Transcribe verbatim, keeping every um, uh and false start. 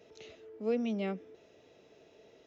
вы меня